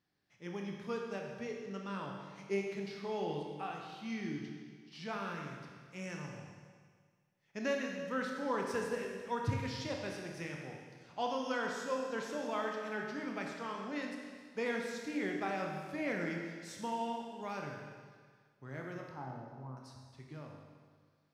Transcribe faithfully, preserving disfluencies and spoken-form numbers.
And when you put that bit in the mouth, it controls a huge, giant animal. And then in verse four, it says that, or take a ship as an example. Although they are so, they're so large and are driven by strong winds, they are steered by a very small rudder wherever the pilot wants to go.